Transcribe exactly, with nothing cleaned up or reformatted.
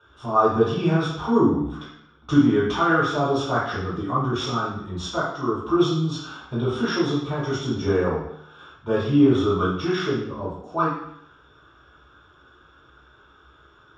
find that he has proved, to the entire satisfaction of the undersigned Inspector of Prisons and officials of Canterstone Jail, that he is a magician of quite